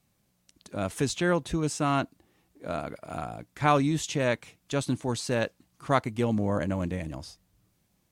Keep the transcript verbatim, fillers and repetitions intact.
uh, Fitzgerald Toussaint, uh, uh, Kyle Juszczyk, Justin Forsett, Crockett Gilmore, and Owen Daniels.